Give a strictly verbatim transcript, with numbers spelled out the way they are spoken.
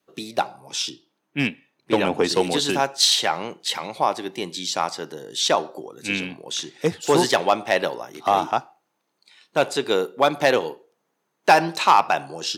B 档模式，嗯，动能回收模式，就是它强强化这个电机刹车的效果的这种模式，嗯、或者是讲 one pedal 啦，也可以。啊、那这个 one pedal 单踏板模式